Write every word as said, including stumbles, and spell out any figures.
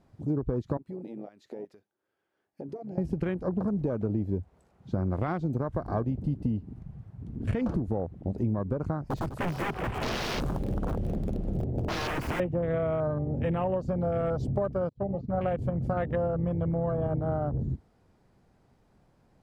Europees kampioen inlineskaten. En dan heeft de Drent ook nog een derde liefde. Zijn razend rappe Audi T T. Geen toeval, want Ingmar Berga is zeker uh, in alles in de sporten zonder snelheid vind ik vaak uh, minder mooi. En, uh,